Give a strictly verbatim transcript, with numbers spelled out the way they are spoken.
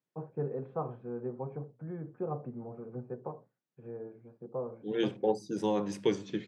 Parce qu'elle elle charge les voitures plus plus rapidement. Je je ne sais pas. Je je sais pas je sais Oui, pas je si pense qu'ils ont un dispositif